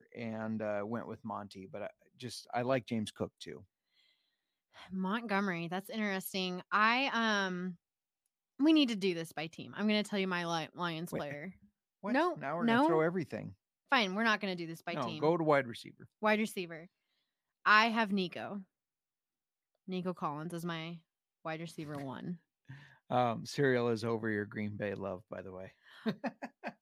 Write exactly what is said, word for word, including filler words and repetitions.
and uh, went with Monty, but I just, I like James Cook too. Montgomery. That's interesting. I, um, we need to do this by team. I'm going to tell you my li- Lions Wait, player. What? No, now we're no. going to throw everything. Fine. We're not going to do this by no, team. Go to wide receiver. Wide receiver. I have Nico. Nico Collins is my wide receiver one. Um, Serial is over your Green Bay love, by the way.